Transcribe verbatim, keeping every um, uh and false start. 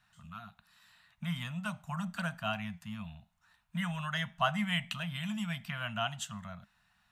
சொன்னால், நீ எந்த கொடுக்குற காரியத்தையும் நீ உன்னுடைய பதிவேட்டில் எழுதி வைக்க வேண்டான்னு சொல்கிறாரு.